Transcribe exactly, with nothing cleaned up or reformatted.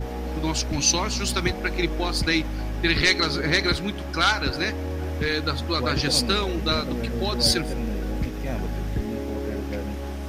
do nosso consórcio, justamente para que ele possa daí ter regras, regras muito claras, né? É, da, da gestão, da, do que pode ser